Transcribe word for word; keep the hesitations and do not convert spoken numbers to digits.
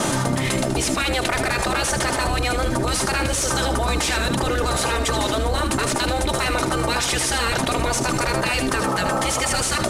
Испания прокуратурасы Каталонияның өз қарандысыздығы бойынша өткөрілген сұрамчылаудан улам автономдық аймақтың басшысы Артур Масқа қарата айыпталды. Еске салсақ,